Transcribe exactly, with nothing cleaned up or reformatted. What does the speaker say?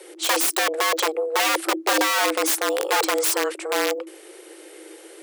She stood rigid, well-foot beating nervously into the soft rug.